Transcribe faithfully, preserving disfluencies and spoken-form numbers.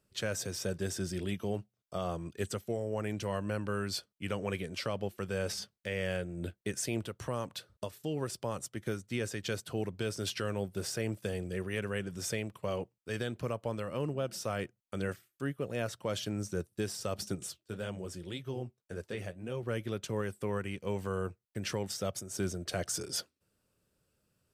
Chess has said this is illegal. Um, it's a forewarning to our members. You don't want to get in trouble for this. And it seemed to prompt a full response because D S H S told a business journal the same thing. They reiterated the same quote. They then put up on their own website on their frequently asked questions that this substance to them was illegal and that they had no regulatory authority over controlled substances in Texas.